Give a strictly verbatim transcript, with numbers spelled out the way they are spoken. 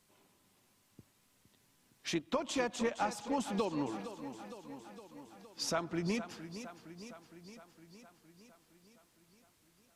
Și tot ceea ce a spus Domnul s-a împlinit